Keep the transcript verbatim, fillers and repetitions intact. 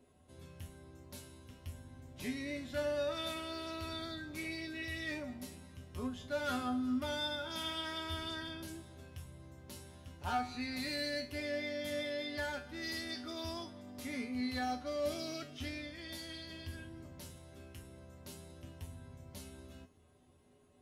기성이님 부스tam만 아시게 야기고 기야고